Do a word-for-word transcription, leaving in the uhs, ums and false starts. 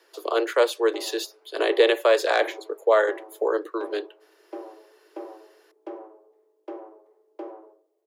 of untrustworthy systems and identifies actions required for improvement.